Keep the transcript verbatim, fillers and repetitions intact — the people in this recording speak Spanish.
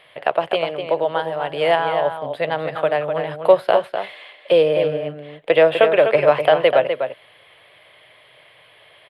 capaz tienen un poco más de variedad o funcionan mejor algunas cosas, eh, pero yo creo que es bastante parecido.